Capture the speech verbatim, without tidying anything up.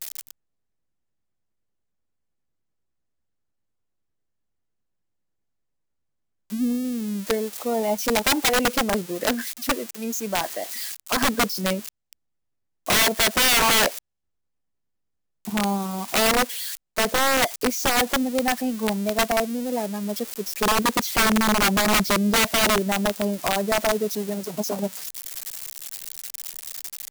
हम्म, बिल्कुल ऐसे लगा हम पढ़े लिखे मजदूर है जो इतनी सी बात है और कुछ नहीं। और पता है हाँ और पता है इस साल तो मुझे ना कहीं घूमने का टाइम नहीं मिला ना मुझे खुद के लिए भी कुछ टाइम नहीं मिला ना मैं जिम जा पाई ना मैं कहीं और जा पाई जो चीजें मुझे पसंद है।